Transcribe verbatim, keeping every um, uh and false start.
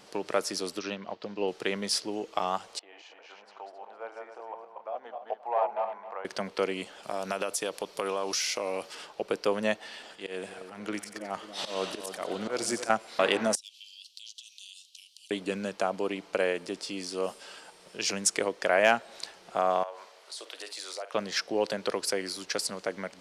spolupráci so Združením automobilového priemyslu a tiež Žilinskou univerzitou, veľmi populárnym projektom, ktorý nadácia podporila už opätovne, je anglická detská univerzita. Jedna z denné tábory pre deti z Žilinského kraja. Sú to deti zo základných škôl, tento rok sa ich zúčastnilo takmer